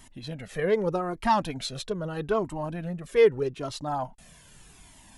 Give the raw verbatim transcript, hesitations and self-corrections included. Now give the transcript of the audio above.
He's interfering with our accounting system, and I don't want it interfered with just now.